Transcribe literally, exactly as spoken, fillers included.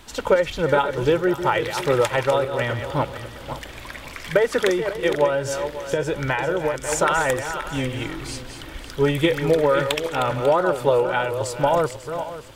Just a question about delivery pipes for the hydraulic ram pump. Basically, it was, does it matter what size you use? Will you get more um, water flow out of a smaller